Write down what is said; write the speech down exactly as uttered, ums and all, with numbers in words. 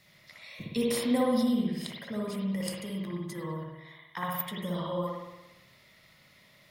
It's no use closing the stable door after the horse.